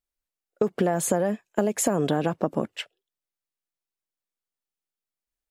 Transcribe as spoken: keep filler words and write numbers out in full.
Uppläsare Alexandra Rappaport.